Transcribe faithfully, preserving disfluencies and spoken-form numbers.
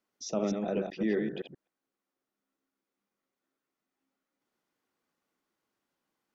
Someone had appeared.